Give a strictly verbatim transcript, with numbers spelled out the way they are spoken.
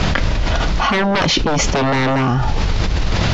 How much is the Lala?